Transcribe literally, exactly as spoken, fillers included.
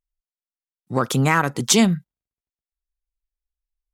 Working out at the gym.